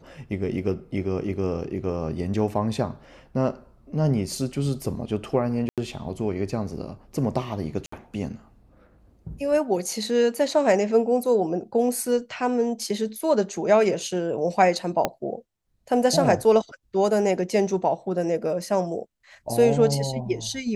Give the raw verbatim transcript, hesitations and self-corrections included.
一个一个一个一个一个研究方向。那那你是就是怎么就突然间就是想要做一个这样子的这么大的一个转变呢？因为我其实在上海那份工作，我们公司他们其实做的主要也是文化遗产保护，他们在上海哦做了很多的那个建筑保护的那个项目，所以说其实也哦是以